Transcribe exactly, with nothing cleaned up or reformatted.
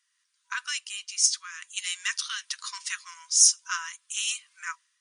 Agrégé d'histoire, il est maître de conférences à et